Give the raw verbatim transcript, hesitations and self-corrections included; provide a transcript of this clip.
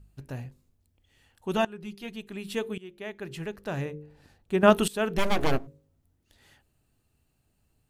करता है। खुदा लौदीकिया की कलीसिया को यह कहकर झिड़कता है कि ना तो सर्द है ना गर्म,